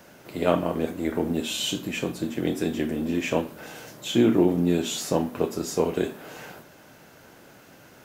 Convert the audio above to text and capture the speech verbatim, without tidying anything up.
ja mam, jak i również trzy tysiące dziewięćset dziewięćdziesiąt, czy również są procesory